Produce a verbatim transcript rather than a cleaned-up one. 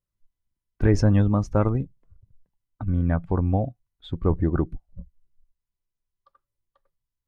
Tres años más tarde, Amina formó su propio grupo.